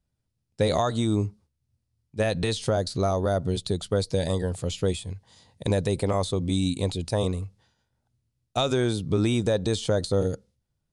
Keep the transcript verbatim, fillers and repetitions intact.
They argue that diss tracks allow rappers to express their anger and frustration, and that they can also be entertaining. Others believe that diss tracks are